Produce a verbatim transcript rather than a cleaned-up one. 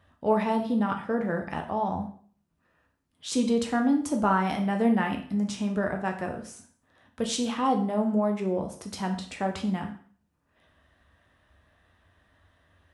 or had he not heard her at all? She determined to buy another night in the Chamber of Echoes, but she had no more jewels to tempt Troutina.